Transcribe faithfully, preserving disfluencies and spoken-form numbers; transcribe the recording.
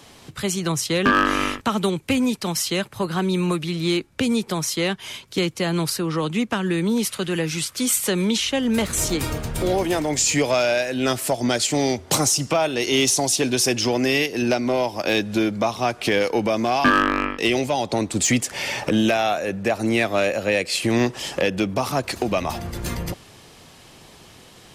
présidentielle, pardon, pénitentiaire, programme immobilier pénitentiaire qui a été annoncé aujourd'hui par le ministre de la Justice, Michel Mercier. On revient donc sur euh, l'information principale et essentielle de cette journée, la mort euh, de Barack Obama. Et on va entendre tout de suite la dernière réaction de Barack Obama.